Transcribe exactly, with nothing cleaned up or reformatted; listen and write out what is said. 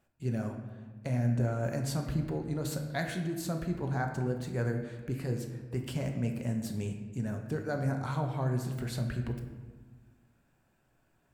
you know, and uh, and some people, you know, some, actually, dude, some people have to live together because they can't make ends meet. You know, I mean, how hard is it for some people to